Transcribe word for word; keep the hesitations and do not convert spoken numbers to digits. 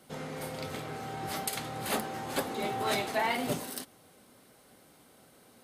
Paris.